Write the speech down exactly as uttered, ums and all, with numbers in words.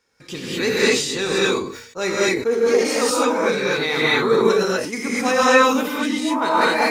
Conviction too. Like, like, but yeah, so good. You can play all the footage you want.